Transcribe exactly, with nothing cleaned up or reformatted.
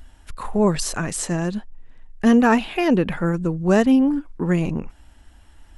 "Of course," I said, and I handed her the wedding ring.